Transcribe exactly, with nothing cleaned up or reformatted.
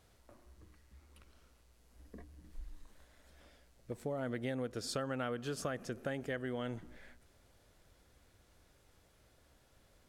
Before I begin with the sermon, I would just like to thank everyone